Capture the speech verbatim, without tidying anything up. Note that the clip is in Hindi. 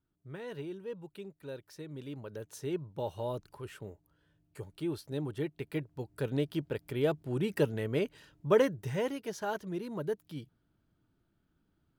मैं रेलवे बुकिंग क्लर्क से मिली मदद से बहुत खुश हूँ क्योंकि उसने मुझे टिकट बुक करने की प्रक्रिया पूरी करने में बड़े धैर्य के साथ मेरी मदद की।